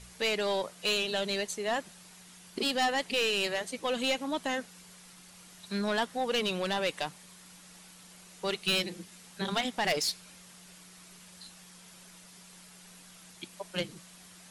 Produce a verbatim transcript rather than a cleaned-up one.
pero en la universidad privada que da psicología como tal, no la cubre ninguna beca, porque nada más es para eso. Comprendo.